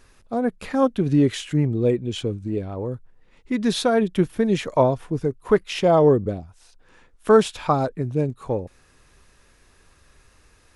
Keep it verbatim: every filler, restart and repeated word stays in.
On account of the extreme lateness of the hour, he decided to finish off with a quick shower bath, first hot and then cold.